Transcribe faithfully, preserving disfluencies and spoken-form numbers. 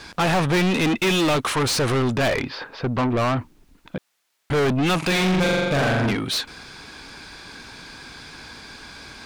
I have been in ill luck for several days, said Banglar. I heard nothing but bad news.